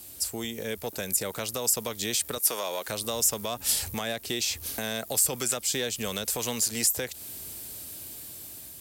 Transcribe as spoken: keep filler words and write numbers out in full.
swój potencjał. Każda osoba gdzieś pracowała, każda osoba ma jakieś osoby zaprzyjaźnione, tworząc listę